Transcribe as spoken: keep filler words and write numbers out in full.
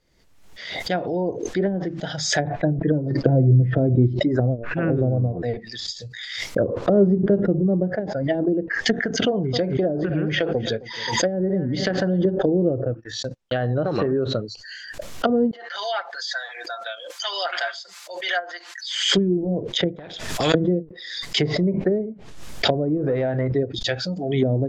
Ya o birazcık daha sertten birazcık daha yumuşağa geçtiği zaman o zaman anlayabilirsin. Ya azıcık da tadına bakarsan yani böyle kıtır kıtır olmayacak, birazcık yumuşak olacak. Veya dedim gibi istersen önce tavuğu da atabilirsin. Yani nasıl tamam. seviyorsanız. Ama önce tavuğu atırsan birden demiyorum. Tavuğu atarsın. O birazcık suyunu çeker. Ama önce kesinlikle tavayı veya neyde yapacaksınız onu yağla